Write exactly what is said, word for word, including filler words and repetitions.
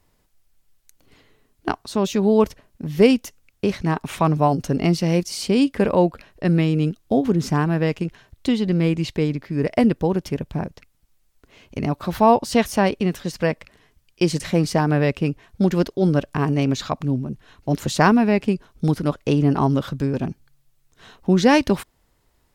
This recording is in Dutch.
Nou, zoals je hoort weet Igna van Wanten en ze heeft zeker ook een mening over de samenwerking tussen de medisch pedicure en de podotherapeut. In elk geval, zegt zij in het gesprek, is het geen samenwerking, moeten we het onderaannemerschap noemen. Want voor samenwerking moet er nog een en ander gebeuren. Hoe zij toch